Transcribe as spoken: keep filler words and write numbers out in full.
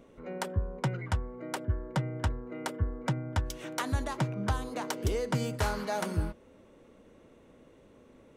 Another banger, baby, calm down.